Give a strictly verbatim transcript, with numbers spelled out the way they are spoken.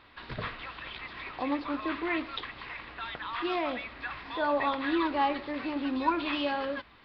Almost went to a break. Yay! So, um, yeah, guys, there's gonna be more videos.